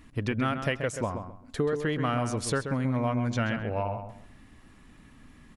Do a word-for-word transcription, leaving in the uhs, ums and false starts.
It did not take us long, two or three miles of circling along the giant wall.